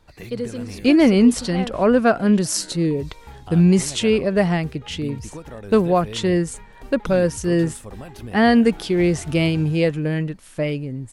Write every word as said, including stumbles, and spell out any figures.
In an instant, Oliver understood the mystery of the handkerchiefs, the watches, the purses, and the curious game he had learned at Fagin's.